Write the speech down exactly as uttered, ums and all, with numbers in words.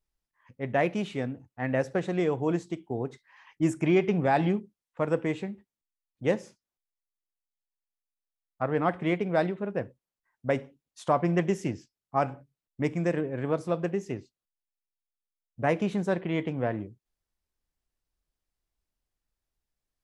A dietitian, and especially a holistic coach, is creating value for the patient. Yes? Are we not creating value for them by stopping the disease or making the re reversal of the disease? Dietitians are creating value.